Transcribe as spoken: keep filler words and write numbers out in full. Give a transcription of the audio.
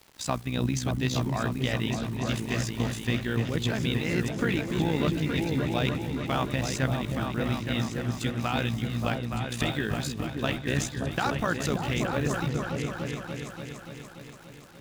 something, at least with this, you are getting the physical figure, which, I mean, it's pretty cool looking if you like Final Fantasy seven, if you're really into Cloud and you collect figures like this. That part's okay, but it's the